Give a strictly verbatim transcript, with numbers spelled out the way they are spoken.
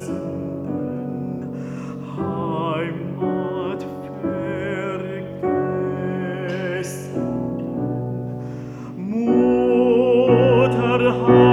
Heimat vergessen, Mutter